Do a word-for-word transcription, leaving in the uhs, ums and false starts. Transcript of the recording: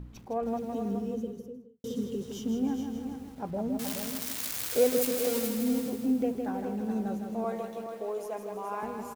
Cola na mesa, quietinha, tá bom? Ele ficou lindo em detalhe, meninas. Olha que coisa mais